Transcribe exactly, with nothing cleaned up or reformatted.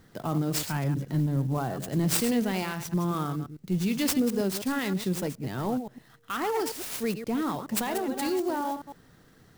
on those tribes, and there was. And as soon as I asked Mom, did you just move those tribes? She was like, no. I was freaked out because I don't do well